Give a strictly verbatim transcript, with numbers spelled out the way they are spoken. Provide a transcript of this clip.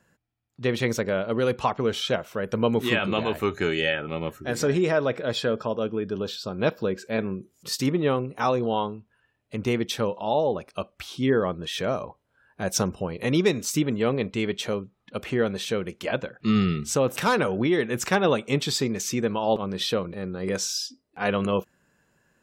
David Chang's like a, a really popular chef, right? The Momofuku Yeah, Momofuku, guy. yeah, the Momofuku And guy. So he had like a show called Ugly Delicious on Netflix, and Stephen Yeun, Ali Wong, and David Cho all like appear on the show at some point. And even Stephen Yeun and David Cho appear on the show together. Mm. So it's kind of weird. It's kind of like interesting to see them all on the show. And I guess, I don't know if